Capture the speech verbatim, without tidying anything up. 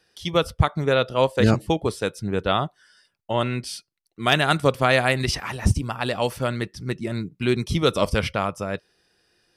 Keywords packen wir da drauf, welchen ja. Fokus setzen wir da? Und meine Antwort war ja eigentlich, ah, lass die mal alle aufhören mit, mit ihren blöden Keywords auf der Startseite.